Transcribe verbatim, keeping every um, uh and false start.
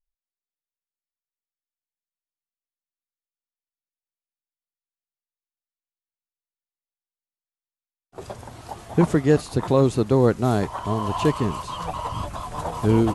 Who forgets to close the door at night on the chickens? Who